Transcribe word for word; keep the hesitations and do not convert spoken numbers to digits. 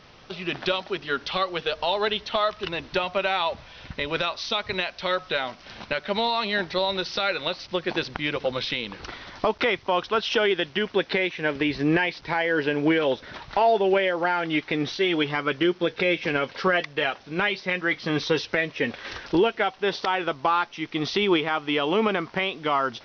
you to dump with your tarp, with it already tarped, and then dump it out and without sucking that tarp down. Now come along here and drill on this side and let's look at this beautiful machine. Okay folks, let's show you the duplication of these nice tires and wheels. All the way around you can see we have a duplication of tread depth, nice Hendrickson suspension. Look up this side of the box, you can see we have the aluminum paint guards.